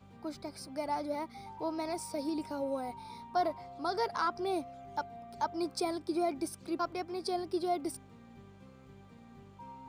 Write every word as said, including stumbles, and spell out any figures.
कुछ टेक्स्ट वगैरह जो है वो मैंने सही लिखा हुआ है। पर मगर आपने अप, अपने चैनल की जो है डिस्क्रिप्शन आपने अपने चैनल की जो है